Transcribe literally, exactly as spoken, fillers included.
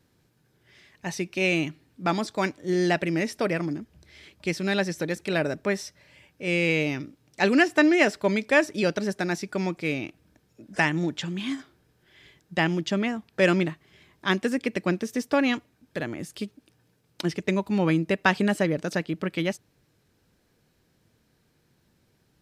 Así que vamos con la primera historia, hermana, que es una de las historias que la verdad, pues, eh, algunas están medias cómicas y otras están así como que dan mucho miedo. Dan mucho miedo. Pero mira, antes de que te cuente esta historia, espérame, es que, es que tengo como veinte páginas abiertas aquí porque ellas...